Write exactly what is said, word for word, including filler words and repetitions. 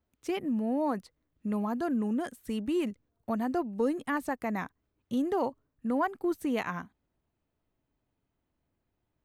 ᱪᱮᱫ ᱢᱚᱡ ! ᱱᱚᱶᱟ ᱫᱚ ᱱᱩᱱᱟᱹᱜ ᱥᱤᱵᱤᱞ, ᱚᱱᱟ ᱫᱚ ᱵᱟᱹᱧ ᱟᱸᱥ ᱟᱠᱟᱱᱟ ᱾ ᱤᱧ ᱫᱚ ᱱᱚᱶᱟᱧ ᱠᱩᱥᱤᱭᱟᱜᱼᱟ ᱾